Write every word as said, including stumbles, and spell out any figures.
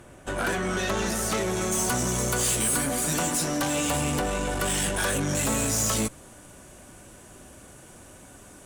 I miss you, you're everything to me. I miss you.